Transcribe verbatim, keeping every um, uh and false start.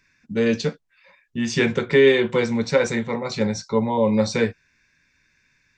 de hecho, y siento que pues mucha de esa información es como, no sé,